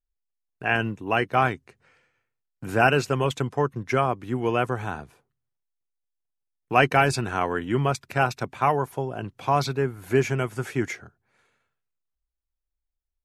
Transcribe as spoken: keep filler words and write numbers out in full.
And, like Ike, that is the most important job you will ever have. Like Eisenhower, you must cast a powerful and positive vision of the future.